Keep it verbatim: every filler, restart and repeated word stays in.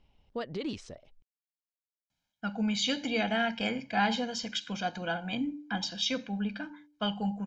What did he say? La comissió triarà aquell que haja de ser exposat oralment, en sessió pública, pel concurs.